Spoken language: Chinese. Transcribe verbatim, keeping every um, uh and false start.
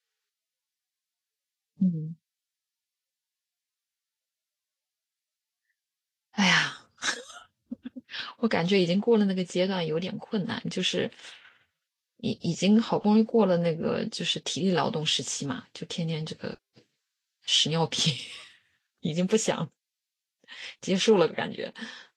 嗯。哎呀，我感觉已经过了那个阶段，有点困难，就是已已经好不容易过了那个就是体力劳动时期嘛，就天天这个屎尿屁已经不想结束了，感觉。